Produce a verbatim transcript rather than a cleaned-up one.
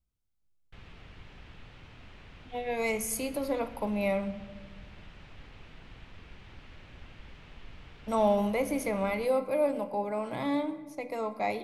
El bebecito se los comieron. No, hombre, sí se mareó, pero él no cobró nada, se quedó caído.